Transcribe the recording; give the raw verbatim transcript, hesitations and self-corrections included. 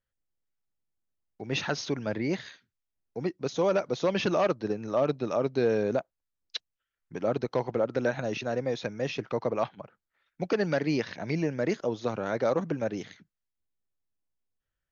ومش حاسه المريخ. وم... بس هو لا، بس هو مش الارض، لان الارض الارض لا. الارض، كوكب الارض اللي احنا عايشين عليه ما يسماش الكوكب الاحمر. ممكن المريخ، اميل للمريخ او الزهره، هاجي اروح بالمريخ.